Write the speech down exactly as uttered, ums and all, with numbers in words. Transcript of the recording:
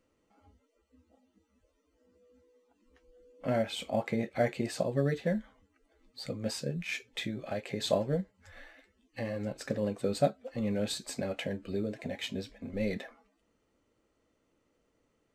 our I K solver right here. So message to I K solver, and that's going to link those up, and you notice it's now turned blue and the connection has been made.